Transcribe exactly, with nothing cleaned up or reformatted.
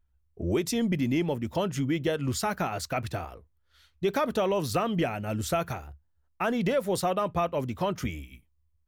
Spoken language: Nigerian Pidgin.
Wetin be the name of the country wey get Lusaka as capital? The capital of Zambia na Lusaka, and e dey for southern part of the country.